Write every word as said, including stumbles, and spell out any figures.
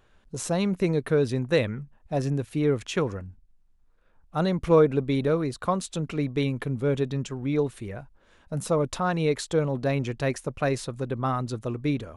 The same thing occurs in them as in the fear of children. Unemployed libido is constantly being converted into real fear, and so a tiny external danger takes the place of the demands of the libido.